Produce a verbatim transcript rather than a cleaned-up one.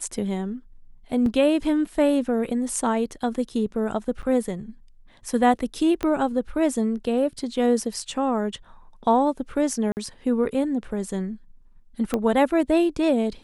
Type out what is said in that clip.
gifts to him, and gave him favor in the sight of the keeper of the prison, so that the keeper of the prison gave to Joseph's charge all the prisoners who were in the prison, and for whatever they did